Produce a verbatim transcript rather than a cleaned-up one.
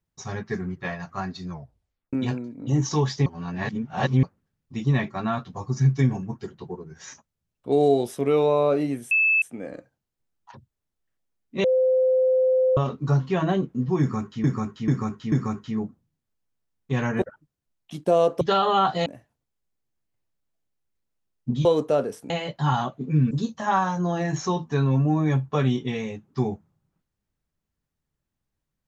されてるみたいな感じの、いや、演奏してるようなね、今できないかなと漠然と今思ってるところです。おお、それはいいですね。え、楽器は何、どういう楽器、楽器、楽器、楽器をやられる？ギターと。ギターは、え、ギター歌ですね。えー、あ、うん、ギターの演奏っていうのもやっぱり、えー、っと、